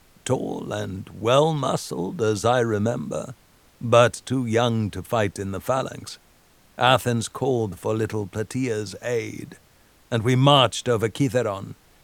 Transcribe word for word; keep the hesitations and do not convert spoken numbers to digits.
tall and well-muscled as I remember, but too young to fight in the phalanx. Athens called for little Plataea's aid, and we marched over Kithaeron,